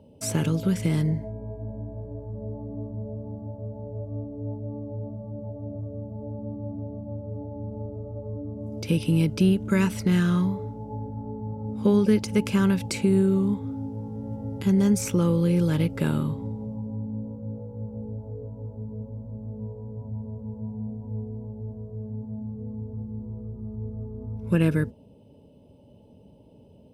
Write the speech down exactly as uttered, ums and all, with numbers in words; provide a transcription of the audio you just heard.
settled within. Taking a deep breath now, hold it to the count of two, and then slowly let it go. Whatever